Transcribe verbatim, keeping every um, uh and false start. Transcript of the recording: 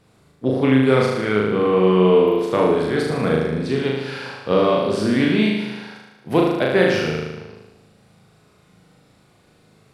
о хулиганстве э, стало известно на этой неделе. Э, завели, вот опять же,